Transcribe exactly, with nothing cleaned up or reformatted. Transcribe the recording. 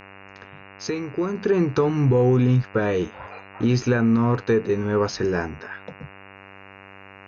Se encuentra en Tom Bowling Bay, isla Norte de Nueva Zelanda.